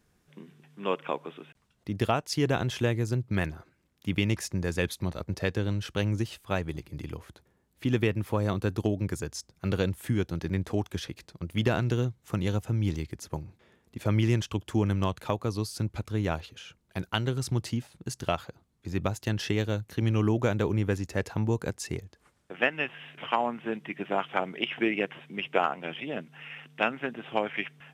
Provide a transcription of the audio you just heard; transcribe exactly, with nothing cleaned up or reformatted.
im Nordkaukasus. Die Drahtzieher der Anschläge sind Männer. Die wenigsten der Selbstmordattentäterinnen sprengen sich freiwillig in die Luft. Viele werden vorher unter Drogen gesetzt, andere entführt und in den Tod geschickt und wieder andere von ihrer Familie gezwungen. Die Familienstrukturen im Nordkaukasus sind patriarchisch. Ein anderes Motiv ist Rache, wie Sebastian Scherer, Kriminologe an der Universität Hamburg, erzählt. Wenn es Frauen sind, die gesagt haben, ich will jetzt mich da engagieren, dann sind es häufig